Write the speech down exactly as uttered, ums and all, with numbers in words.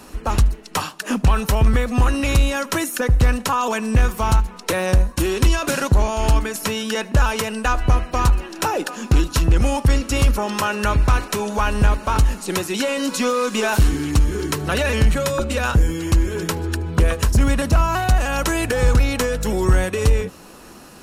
Man from make money every second, power never. Yeah, daily I better call me, see you die and that papa. Hey, each in the moving team from one upper to one upper. See me see in Jobia, now you in Jobia. Yeah, see we the joy every day, we the too ready.